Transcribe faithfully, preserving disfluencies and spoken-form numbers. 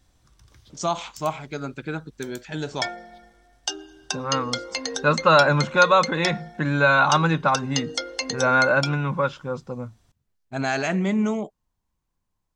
صح صح كده، انت كده كنت بتحل صح. تمام يا اسطى. يا اسطى المشكله بقى في ايه، في العملي بتاع الهيت اللي انا قلقان منه فشخ يا اسطى ده. انا قلقان منه.